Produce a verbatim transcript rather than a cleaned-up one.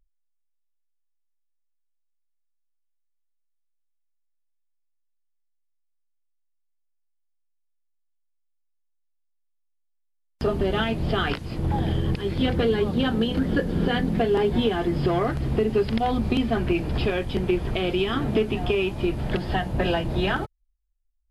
On the right side. Agia Pelagia means Saint Pelagia Resort. There is a small Byzantine church in this area dedicated to Saint Pelagia.